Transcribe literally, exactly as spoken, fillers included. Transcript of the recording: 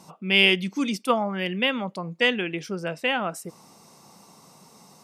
Mais du coup, l'histoire en elle-même, en tant que telle, les choses à faire, c'est